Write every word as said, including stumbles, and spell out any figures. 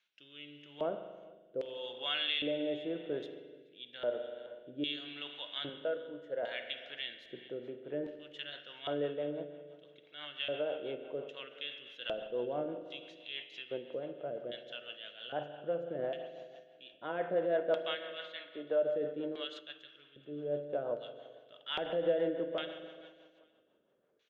Two into one, तो one ले लेंगे सिर्फ इधर, ये हम लोग को अंतर पूछ रहा है, डिफरेंस, तो डिफरेंस पूछ रहा है तो वन ले लेंगे, तो कितना हो जाएगा, एक को छोड़ के दूसरा, तो one six eight seven point five answer हो जाएगा। लास्ट प्रश्न है कि आठ हजार का पाँच परसेंट की दर से तीन वर्ष का चक्रवृद्धि ब्याज क्या होगा, तो आठ हजार इंटू पाँच